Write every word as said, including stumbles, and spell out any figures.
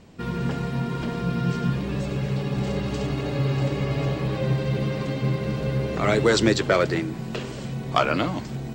All right, where's Major Balladine? I don't know.